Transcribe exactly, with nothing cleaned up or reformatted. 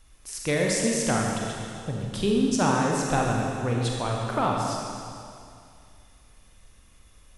scarcely started when the king's eyes fell on a great white cross.